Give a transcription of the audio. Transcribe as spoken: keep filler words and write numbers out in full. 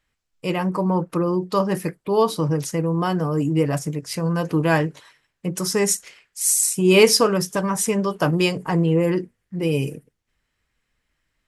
eran como productos defectuosos del ser humano y de la selección natural. Entonces, si eso lo están haciendo también a nivel de,